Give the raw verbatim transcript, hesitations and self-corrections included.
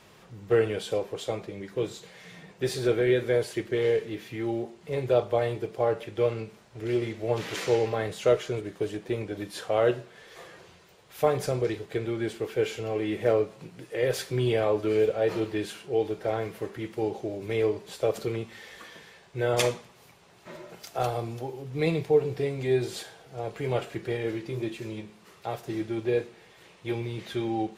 burn yourself or something, because this is a very advanced repair. If you end up buying the part, you don't really want to follow my instructions because you think that it's hard. Find somebody who can do this professionally. Hell, ask me, I'll do it. I do this all the time for people who mail stuff to me. Now, um, main important thing is uh, pretty much prepare everything that you need. After you do that, you'll need to